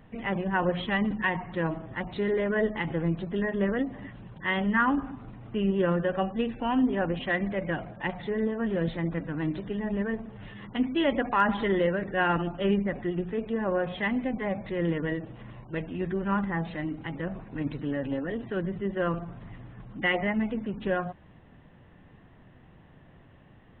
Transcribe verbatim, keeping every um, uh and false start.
as you have a shunt at uh, atrial level, at the ventricular level, and now the, uh, the complete form, you have a shunt at the atrial level, you have a shunt at the ventricular level, and see at the partial level, um, Aries septal defect, you have a shunt at the atrial level, but you do not have shunt at the ventricular level. So this is a diagrammatic picture of